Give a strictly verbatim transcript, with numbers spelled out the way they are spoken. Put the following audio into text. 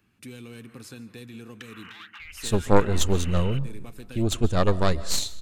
So far as was known, he was without a vice.